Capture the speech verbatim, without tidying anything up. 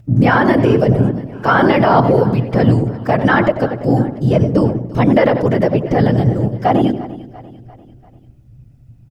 ಜ್ಞಾನದೇವನು ಕಾನಡಾಹೋ ವಿಠ್ಠಲು ಕರ್ನಾಟಕಕ್ಕೂ ಎಂದು ಪಂಢರಪುರದ ವಿಠ್ಠಲನನ್ನು ಕರೆಯುತ್ತಾರೆ.